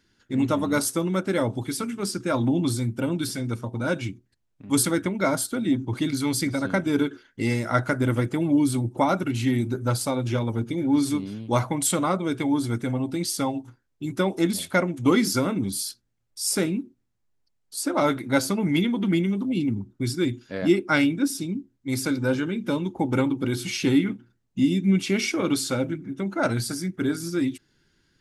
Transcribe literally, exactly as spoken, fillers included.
e não estava Uhum. gastando material. Porque só de você ter alunos entrando e saindo da faculdade, você vai ter um gasto ali, porque eles vão sentar na Sim, cadeira, é, a cadeira vai ter um uso, o quadro de, da sala de aula vai ter um uso, o sim. ar-condicionado vai ter um uso, vai ter manutenção. Então, eles É. ficaram dois anos sem, sei lá, gastando o mínimo do mínimo do mínimo com isso daí. É. E ainda assim, mensalidade aumentando, cobrando o preço cheio, e não tinha choro, sabe? Então, cara, essas empresas aí.